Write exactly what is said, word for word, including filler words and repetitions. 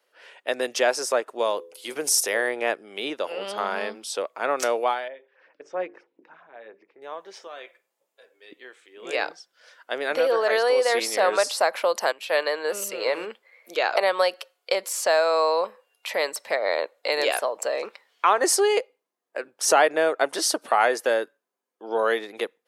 And then Jess is like, well, you've been staring at me the whole mm-hmm. time, so I don't know why. It's like, God, can y'all just, like, admit your feelings? Yeah. I mean, I know they they're literally, high school there's seniors. So much sexual tension in this mm-hmm. scene. Yeah. And I'm like, it's so transparent and yeah. insulting. Honestly, side note, I'm just surprised that Rory didn't get